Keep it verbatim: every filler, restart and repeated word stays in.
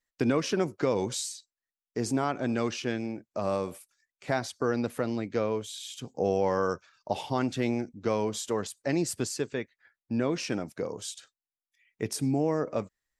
The notion of ghosts is not a notion of Casper and the Friendly Ghost or a haunting ghost or any specific notion of ghost. It's more of